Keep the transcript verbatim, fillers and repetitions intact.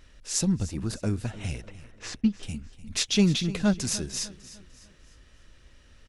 Somebody was overhead, speaking, exchanging courtesies.